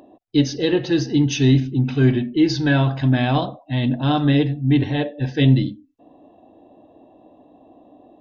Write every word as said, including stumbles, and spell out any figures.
Its editors-in-chief included Ismail Kamal and Ahmed Midhat Effendi.